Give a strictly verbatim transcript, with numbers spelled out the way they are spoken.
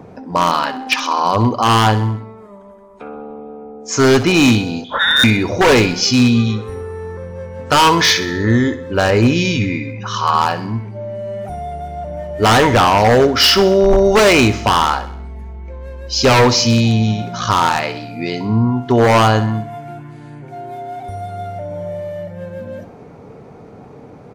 满长安。此地与会兮，当时雷雨寒。兰饶书未返，萧兮海云端。